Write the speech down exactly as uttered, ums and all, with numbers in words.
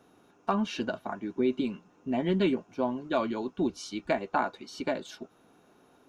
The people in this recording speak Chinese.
当时的法律规定，男人的泳装要由肚脐盖大腿膝盖处。